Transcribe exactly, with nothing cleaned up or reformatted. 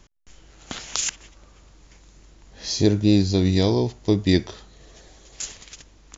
сергей завьялов побег